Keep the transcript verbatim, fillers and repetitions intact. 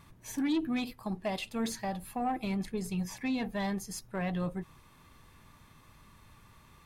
Three Greek competitors had four entries in three events spread over